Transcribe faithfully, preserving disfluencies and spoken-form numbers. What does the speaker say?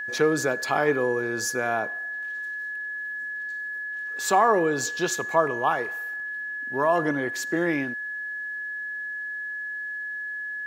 I chose that title is that sorrow is just a part of life. We're all going to experience